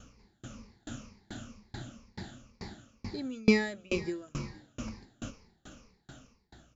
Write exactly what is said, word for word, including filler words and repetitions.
ты меня обидела